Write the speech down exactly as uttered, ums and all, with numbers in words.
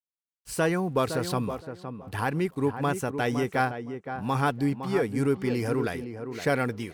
सयौँ वर्षसम्म धार्मिक रूपमा सताइएका महाद्वीपीय युरोपेलीहरूलाई शरण दियो।